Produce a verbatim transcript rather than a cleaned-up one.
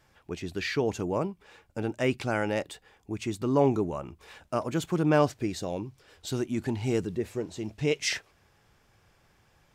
which is the shorter one, and an A clarinet, which is the longer one. Uh, I'll just put a mouthpiece on so that you can hear the difference in pitch.